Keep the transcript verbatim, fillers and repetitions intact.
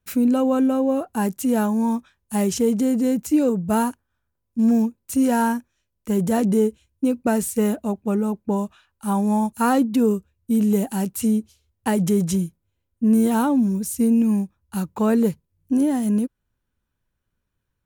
òfin lọ́wọ́lọ́wọ́ àti àwọn àìṣedéédé tí ó bá mu tí a tẹ̀jáde nípasẹ̀ ọ̀pọ̀lọpọ̀ àwọn àjọ ilẹ̀ àti àjèjì ni a mú sínú àkọọ́lẹ̀. Ní àìní